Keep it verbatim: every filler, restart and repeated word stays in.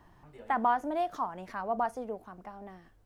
แต่บอสไม่ได้ขอนี่ค่ะว่าบอสจะดูความก้าวหน้า